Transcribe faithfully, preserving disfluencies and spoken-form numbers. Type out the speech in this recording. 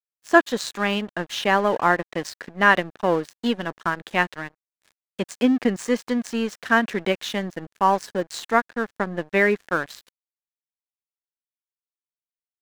Such a strain of shallow artifice could not impose even upon Catherine. Its inconsistencies, contradictions, and falsehoods struck her from the very first.